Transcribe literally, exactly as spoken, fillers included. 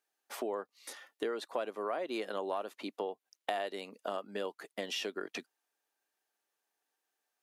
For there was quite a variety and a lot of people adding uh, milk and sugar to